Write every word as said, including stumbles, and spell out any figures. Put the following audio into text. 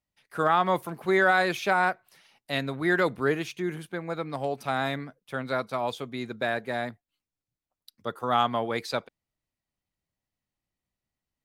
Karamo from Queer Eye is shot, and the weirdo British dude who's been with him the whole time turns out to also be the bad guy. But Karamo wakes up